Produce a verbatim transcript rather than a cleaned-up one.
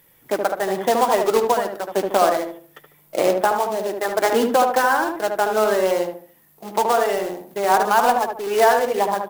que pertenecemos al grupo de profesores. Eh, estamos desde tempranito acá tratando de un poco de, de armar las actividades y las